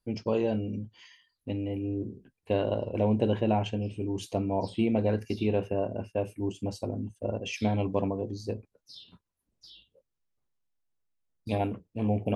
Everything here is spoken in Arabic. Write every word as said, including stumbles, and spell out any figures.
من شوية إن إن ال... ك... لو أنت داخلها عشان الفلوس، طب ما هو في مجالات كتيرة فيها فيها فلوس مثلا، فاشمعنى البرمجة بالذات؟ يعني ممكن